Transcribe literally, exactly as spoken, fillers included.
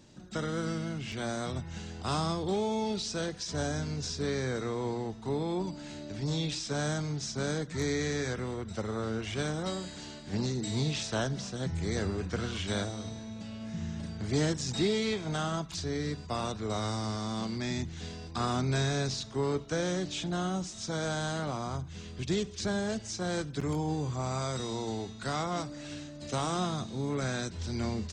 Držel a úsek jsem si ruku, v níž jsem sekyru držel, v níž jsem sekyru držel. Věc divná připadla mi a neskutečná zcela, vždyť přece druhá ruka, ta uletnut